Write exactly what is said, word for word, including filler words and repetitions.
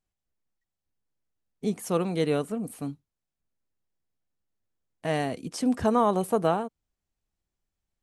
İlk sorum geliyor, hazır mısın? Ee, içim kana ağlasa da